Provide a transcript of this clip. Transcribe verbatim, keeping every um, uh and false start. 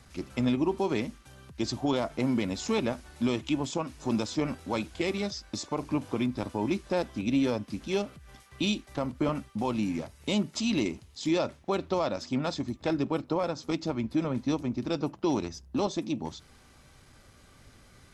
Que en el grupo B, que se juega en Venezuela, los equipos son Fundación Guayquerias, Sport Club Corinthians Paulista, Tigrillo de Antiquío y Campeón Bolivia. En Chile, ciudad, Puerto Varas, Gimnasio Fiscal de Puerto Varas, fecha veintiuno, veintidós, veintitrés de octubre. Los equipos